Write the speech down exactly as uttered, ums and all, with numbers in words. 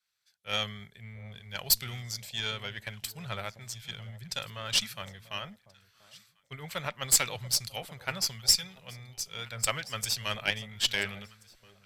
Ähm, in, in der Ausbildung sind wir, weil wir keine Turnhalle hatten, sind wir im Winter immer Skifahren gefahren. Und irgendwann hat man das halt auch ein bisschen drauf und kann das so ein bisschen und äh, dann sammelt man sich immer an einigen Stellen und